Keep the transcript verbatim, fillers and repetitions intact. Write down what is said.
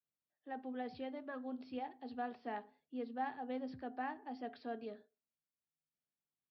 La població de Magúncia es va alçar i es va haver d'escapar a Saxònia.